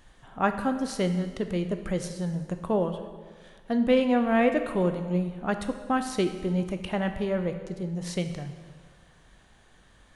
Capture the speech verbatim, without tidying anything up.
I condescended to be the president of the court, and being arrayed accordingly, I took my seat beneath a canopy erected in the centre.